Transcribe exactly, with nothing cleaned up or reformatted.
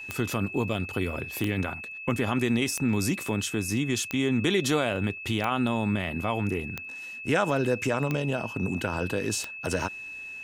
Gefüllt von Urban Priol. Vielen Dank. Und wir haben den nächsten Musikwunsch für Sie. Wir spielen Billy Joel mit Piano Man. Warum den? Ja, weil der Piano Man ja auch ein Unterhalter ist. Also er hat